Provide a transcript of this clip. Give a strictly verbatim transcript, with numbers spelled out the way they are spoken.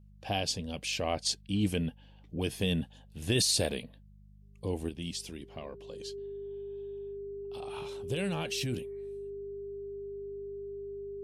passing up shots even within this setting over these three power plays. Uh, they're not shooting.